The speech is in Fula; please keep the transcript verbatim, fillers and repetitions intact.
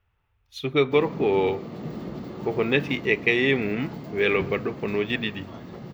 Suka gorko koko nati e kaye mum weloba ɗo ponoji ɗiɗi.